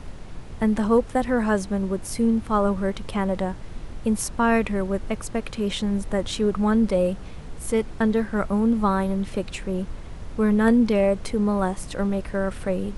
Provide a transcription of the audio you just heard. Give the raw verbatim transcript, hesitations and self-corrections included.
and the hope that her husband would soon follow her to Canada inspired her with expectations that she would one day sit under her own vine and fig tree, where none dared to molest or make her afraid.